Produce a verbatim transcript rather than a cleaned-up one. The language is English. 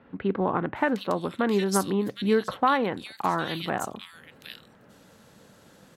people on a pedestal with money does not mean your clients are and will.